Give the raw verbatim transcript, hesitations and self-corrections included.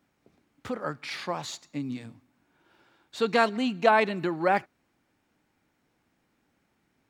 put our trust in you. So God, lead, guide, and direct